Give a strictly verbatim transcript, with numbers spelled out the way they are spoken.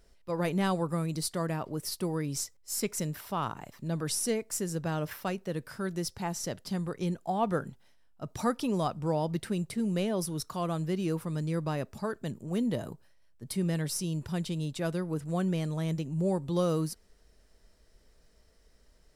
But right now we're going to start out with stories six and five. Number six is about a fight that occurred this past September in Auburn. A parking lot brawl between two males was caught on video from a nearby apartment window. The two men are seen punching each other, with one man landing more blows.